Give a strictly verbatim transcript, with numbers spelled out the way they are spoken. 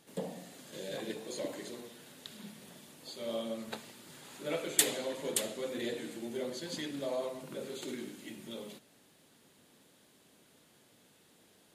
eh, rett på sak, liksom. Så, så det er første gang jeg har foredrag på en ren ufokonferanse, siden da dette store utgittene